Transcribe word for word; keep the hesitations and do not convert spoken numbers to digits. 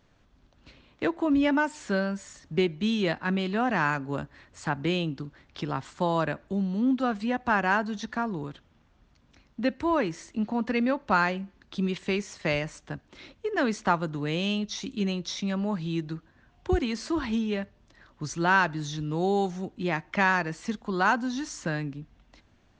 Eu comia maçãs, bebia a melhor água, sabendo que lá fora o mundo havia parado de calor. Depois encontrei meu pai, que me fez festa, e não estava doente e nem tinha morrido, por isso ria, os lábios de novo e a cara circulados de sangue.